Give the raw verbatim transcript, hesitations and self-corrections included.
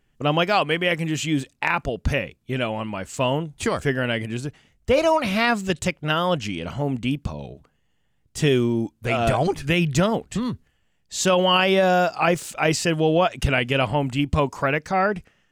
But I'm like, oh, maybe I can just use Apple Pay, you know, on my phone. Sure. Figuring I can just... They don't have the technology at Home Depot to... They uh, don't? They don't. Hmm. So I, uh, I, I said, well, what? Can I get a Home Depot credit card?